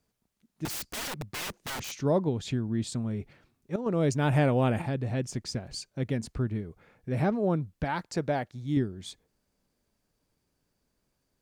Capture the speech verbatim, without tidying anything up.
despite both their struggles here recently, Illinois has not had a lot of head-to-head success against Purdue. They haven't won back-to-back years